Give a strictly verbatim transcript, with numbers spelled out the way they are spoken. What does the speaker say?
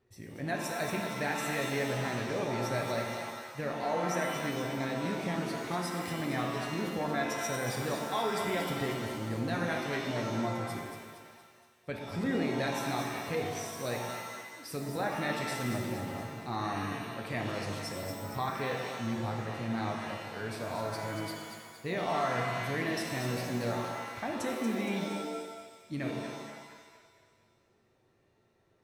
And that's, I think that's the idea behind Adobe, is that like they're always actively working on it. New cameras are constantly coming out, there's new formats, et cetera. So they'll always be up to date with you. You'll never have to wait more than a month or two. But clearly that's not the case. Like, so the Blackmagic cinema camera, um, or cameras, I should say, like the Pocket, the new Pocket that came out, like Ursa, all those cameras, they are very nice cameras, and they're kind of taking the, you know,